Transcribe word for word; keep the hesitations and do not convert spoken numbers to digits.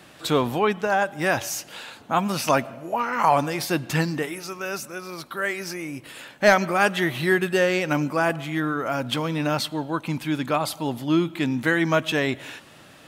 To avoid that, yes. I'm just like, wow. And they said ten days of this? This is crazy. Hey, I'm glad you're here today, and I'm glad you're uh, joining us. We're working through the Gospel of Luke, and very much a